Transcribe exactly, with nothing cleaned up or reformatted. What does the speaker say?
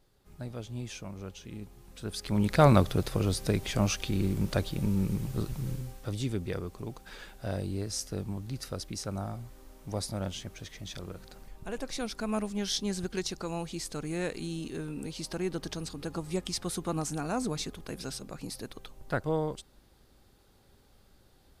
Najważniejszą rzecz i przede wszystkim unikalną, które tworzę z tej książki, taki prawdziwy Biały Kruk, jest modlitwa spisana własnoręcznie przez księcia Albrechta. Ale ta książka ma również niezwykle ciekawą historię i y, historię dotyczącą tego, w jaki sposób ona znalazła się tutaj w zasobach Instytutu. Tak, po